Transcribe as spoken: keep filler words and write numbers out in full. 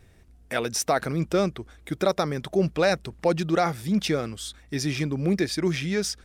Ela destaca, no entanto, que o tratamento completo pode durar vinte anos, exigindo muitas cirurgias,